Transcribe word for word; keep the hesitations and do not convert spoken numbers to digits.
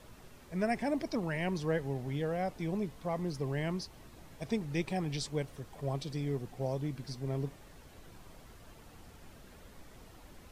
And then I kind of put the Rams right where we are at. The only problem is the Rams, I think they kind of just went for quantity over quality, because when I look